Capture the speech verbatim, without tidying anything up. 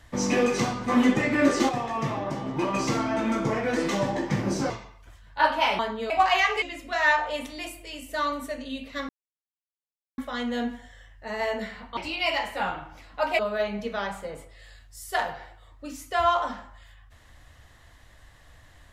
Okay, on your, what I am going to do as well is list these songs so that you can find them. Um, do you know that song? Okay, your own devices. So we start